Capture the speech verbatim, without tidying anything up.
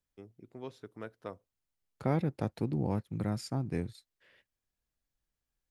E com você, como é que tá? Cara, tá tudo ótimo, graças a Deus.